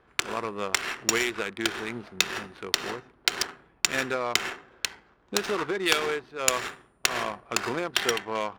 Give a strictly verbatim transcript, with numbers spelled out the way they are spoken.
a lot of the ways I do things and, and so forth. And uh, this little video is uh, uh, a glimpse of uh,